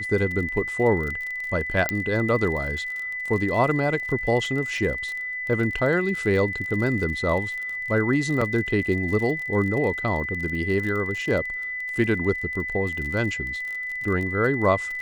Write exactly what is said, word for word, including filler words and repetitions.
that have been put forward, by patent and otherwise, for the automatic propulsion of ships have entirely failed to commend themselves by reason of their taking little or no account of the behavior of a ship fitted with the proposed inventions during very rough,